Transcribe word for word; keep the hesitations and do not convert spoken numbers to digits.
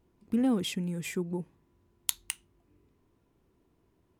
ìpínlẹ̀ Ọ̀ṣun ní Òṣogbo.